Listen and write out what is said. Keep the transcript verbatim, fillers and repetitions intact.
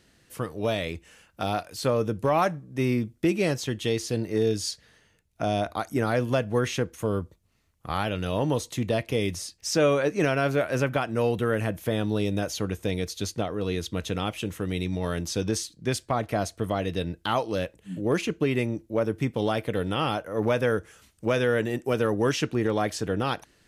different way. Uh, so the broad, the big answer, Jason, is, uh, you know, I led worship for, I don't know, almost two decades. So, you know, and as, as I've gotten older and had family and that sort of thing, it's just not really as much an option for me anymore. And so this this podcast provided an outlet. Worship leading, whether people like it or not, or whether whether an whether a worship leader likes it or not,